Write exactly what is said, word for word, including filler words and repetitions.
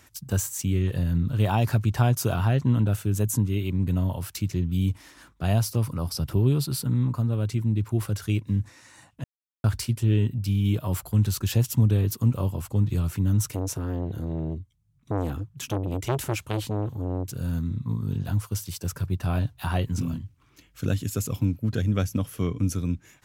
das Ziel, ähm, Realkapital zu erhalten. Und dafür setzen wir eben genau auf Titel wie Beiersdorf und auch Sartorius ist im konservativen Depot vertreten. Einfach Titel, die aufgrund des Geschäftsmodells und auch aufgrund ihrer Finanzkennzahlen ähm, ja, Stabilität versprechen und ähm, langfristig das Kapital erhalten sollen. Vielleicht ist das auch ein guter Hinweis noch für unseren